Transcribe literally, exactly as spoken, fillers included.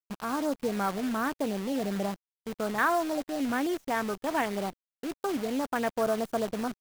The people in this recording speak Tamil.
ஆரோக்கியமாவும் மாத்தணும்னு விரும்புறேன். இப்போ நான் உங்களுக்கு மணி ஸ்லாம் புக்கை வழங்குறேன். இப்போ என்ன பண்ண போறோம்னு சொல்லட்டுமா?